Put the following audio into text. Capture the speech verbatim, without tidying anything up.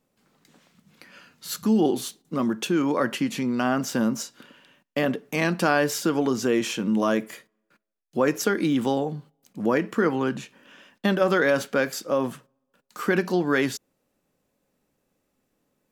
Schools, number two, are teaching nonsense and anti-civilization like whites are evil, white privilege, and other aspects of critical race